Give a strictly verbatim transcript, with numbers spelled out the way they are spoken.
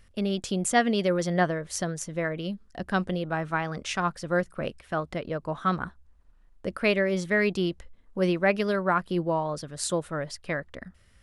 In eighteen seventy, there was another of some severity, accompanied by violent shocks of earthquake felt at Yokohama. The crater is very deep, with irregular rocky walls of a sulfurous character.